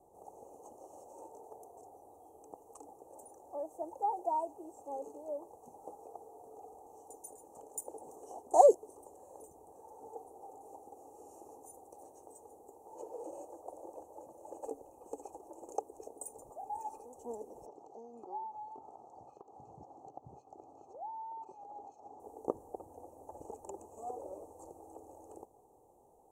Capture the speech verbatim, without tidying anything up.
Or sometimes I do snow too. Hey! Trying to get the angle.